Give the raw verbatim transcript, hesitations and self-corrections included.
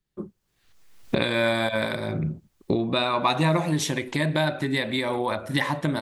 آه، وب- وبعديها اروح للشركات بقى، ابتدي ابيعه، ابتدي حتى